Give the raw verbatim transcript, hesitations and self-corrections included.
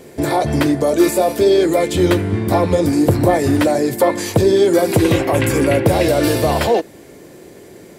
Not me, but it's a fear of you. I'ma live my life up here until until I die. I live a hope.